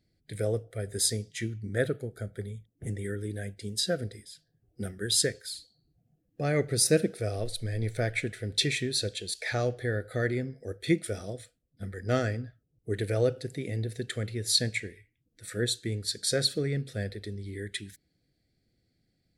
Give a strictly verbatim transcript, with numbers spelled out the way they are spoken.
developed by the Saint Jude Medical Company in the early nineteen seventies. Number six. Bioprosthetic valves manufactured from tissue such as cow pericardium or pig valve, number nine, were developed at the end of the twentieth century, the first being successfully implanted in the year two thousand.